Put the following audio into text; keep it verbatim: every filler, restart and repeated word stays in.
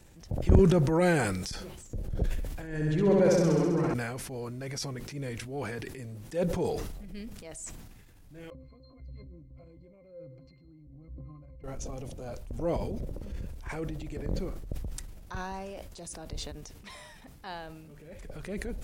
Hildebrand. Yes. And you are best known right now for Negasonic Teenage Warhead in Deadpool. Mm-hmm. Yes. Now, first question, uh, you're not a particularly well-known actor outside of that role. How did you get into it? I just auditioned. um, okay. Okay, good.